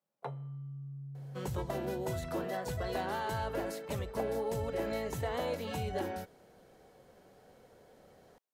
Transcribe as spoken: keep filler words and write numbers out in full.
Busco las palabras que me curen esta herida.